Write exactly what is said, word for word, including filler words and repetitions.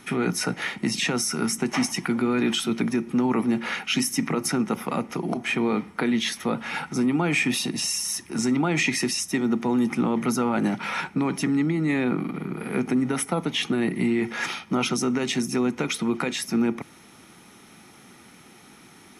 И сейчас статистика говорит, что это где-то на уровне шести процентов от общего количества занимающихся, занимающихся в системе дополнительного образования. Но, тем не менее, это недостаточно, и наша задача сделать так, чтобы качественные